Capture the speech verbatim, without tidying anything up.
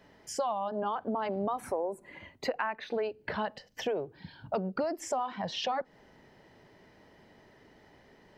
saw, not my muscles, to actually cut through. A good saw has sharp